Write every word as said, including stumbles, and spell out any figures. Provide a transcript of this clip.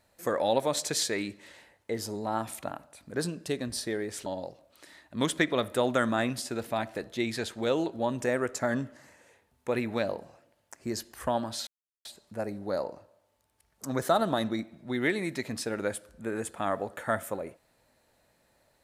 for all of us to see, is laughed at. It isn't taken seriously at all. And most people have dulled their minds to the fact that Jesus will one day return, but he will. He has promised that he will. And with that in mind, we, we really need to consider this, this parable carefully.